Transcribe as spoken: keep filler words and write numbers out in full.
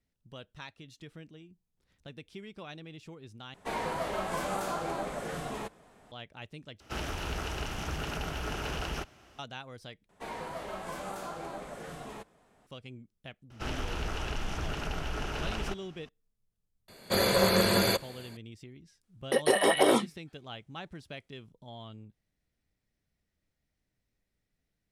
but packaged differently. Like the Kiriko animated short is nine. Like I think like uh, that where it's like fucking. I think it's a little bit. Call it a mini series, but also, I just think that like my perspective on